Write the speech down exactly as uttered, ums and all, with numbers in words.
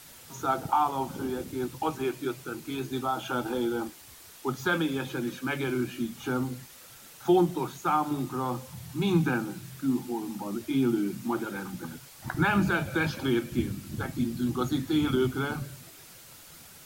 ország államfőjeként azért jöttem Kézdivásárhelyre, hogy személyesen is megerősítsem, fontos számunkra minden külhonban élő magyar ember. Nemzet testvérként tekintünk az itt élőkre,